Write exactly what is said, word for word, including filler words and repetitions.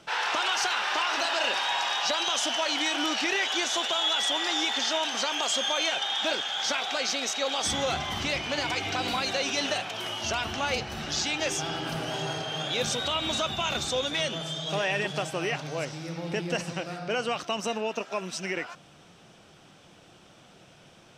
Тамаша, тағы да бір жамбас ұпайы берілу керек Ерсұлтанға. Сонымен екі жамбас ұпайы бір жартылай жеңіске ұласуы керек. Міне айтқаным айдай келді. Жартылай жеңіс. Ерсұлтан Мұзаппаров сонымен. Қалай әрем тастады, иә? Ой, тепті біраз уақыт тамсанып отырып қалым шыны керек.